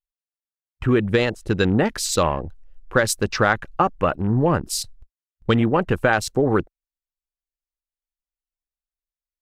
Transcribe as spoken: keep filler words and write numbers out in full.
To advance to the next song, press the track up button once. When you want to fast forward